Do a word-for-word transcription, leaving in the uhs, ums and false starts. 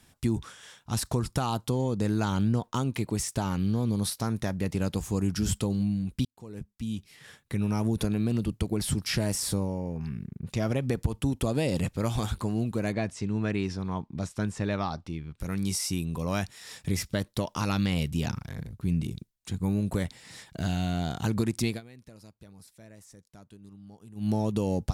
più ascoltato dell'anno anche quest'anno, nonostante abbia tirato fuori giusto un piccolo E P che non ha avuto nemmeno tutto quel successo che avrebbe potuto avere. Però comunque ragazzi i numeri sono abbastanza elevati per ogni singolo eh, rispetto alla media, eh, quindi cioè comunque eh, algoritmicamente lo sappiamo, Sfera è settato in un, mo- in un modo